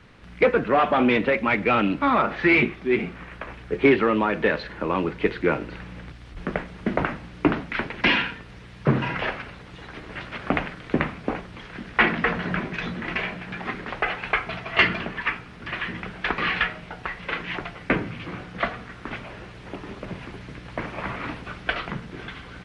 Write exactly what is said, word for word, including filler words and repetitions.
Get the drop on me and take my gun. Oh, see, see. The keys are on my desk, along with Kit's guns.